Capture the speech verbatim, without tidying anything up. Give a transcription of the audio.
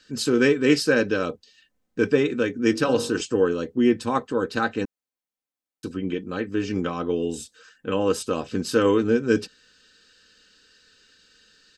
And so they they said uh, that they like they tell us their story. Like, we had talked to our TAC if we can get night vision goggles and all this stuff. And so the, the